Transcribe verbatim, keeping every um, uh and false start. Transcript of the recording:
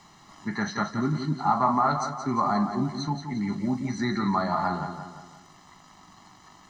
mit der Stadt München abermals über einen Umzug in die Rudi-Sedlmayr-Halle.